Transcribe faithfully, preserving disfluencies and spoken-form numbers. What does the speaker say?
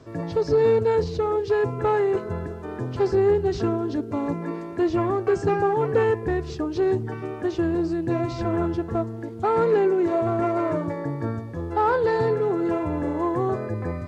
Jésus ne change pas, Jésus ne change pas. Les gens de ce monde peuvent changer, mais Jésus ne change pas. Alléluia.